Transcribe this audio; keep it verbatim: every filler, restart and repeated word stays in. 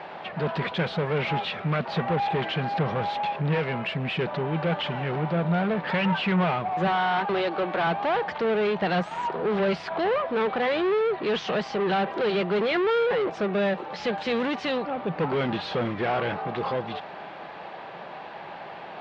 dotychczasowe życie Matce Boskiej Częstochowskiej. Nie wiem, czy mi się to uda, czy nie uda, no ale chęci mam. Za mojego brata, który teraz u wojsku na Ukrainie, już osiem lat, no jego nie ma, co by szybciej wrócił. Aby pogłębić swoją wiarę, uduchowić.